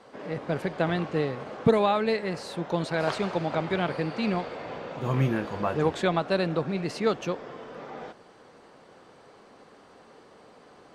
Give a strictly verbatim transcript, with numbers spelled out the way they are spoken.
Es perfectamente probable, es su consagración como campeón argentino. Domina el combate. De boxeo amateur en dos mil dieciocho.